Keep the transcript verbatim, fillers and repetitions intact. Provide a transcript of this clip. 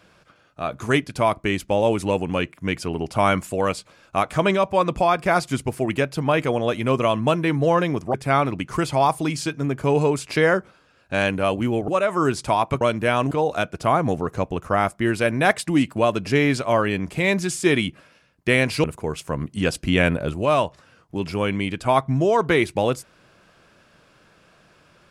Uh, great to talk baseball. Always love when Mike makes a little time for us. Uh, coming up on the podcast, just before we get to Mike, I want to let you know that on Monday morning with Right Town, it'll be Chris Hoffley sitting in the co-host chair, and uh, we will, whatever is topic, run down at the time over a couple of craft beers. And next week, while the Jays are in Kansas City, Dan Schultz, of course, from E S P N as well, will join me to talk more baseball. It's